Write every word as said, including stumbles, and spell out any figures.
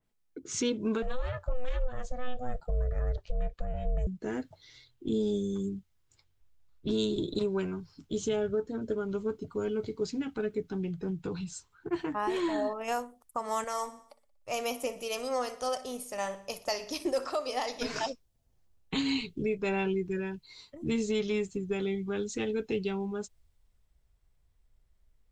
Sí, bueno, voy a comer, voy a hacer algo de comer, a ver qué me puedo inventar. Y, y, y bueno, y si algo te, te mando fotico de lo que cocina para que también te antojes. Ay, obvio, cómo no. Eh, me sentiré en mi momento de Instagram, stalkeando comida de alguien más. Literal, literal. Sí, sí, listis, dale, igual si algo te llamo más